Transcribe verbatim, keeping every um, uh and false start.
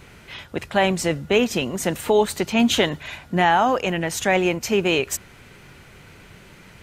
with claims of beatings and forced detention. Now, in an Australian T V